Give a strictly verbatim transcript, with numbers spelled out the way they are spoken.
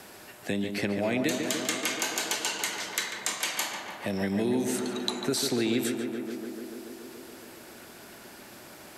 Then you can wind it and remove the sleeve.